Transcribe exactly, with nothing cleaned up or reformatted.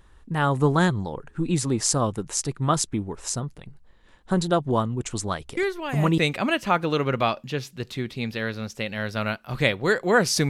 Now the landlord, who easily saw that the stick must be worth something, hunted up one which was like it. Here's why I think I'm going to talk a little bit about just the two teams, Arizona State and Arizona. Okay, we're we're assuming